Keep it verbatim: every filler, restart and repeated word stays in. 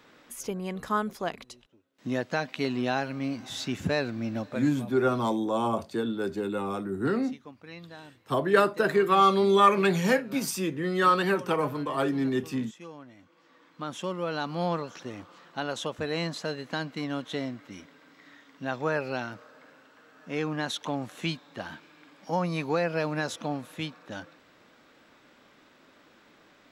Palestinian conflict. Yüz düren Allah Celle Celaluhu'nun tabiattaki kanunlarının hepsi dünyanın her tarafında aynı netice. Ma solo alla morte, alla sofferenza di tanti innocenti. La guerra è una sconfitta. Ogni guerra è una sconfitta.